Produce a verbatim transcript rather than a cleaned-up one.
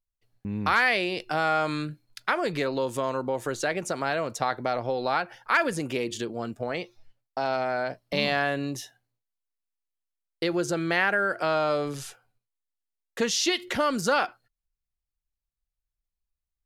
Mm. I, um, I'm going to get a little vulnerable for a second. Something I don't talk about a whole lot. I was engaged at one point, uh, mm. and it was a matter of, cause shit comes up.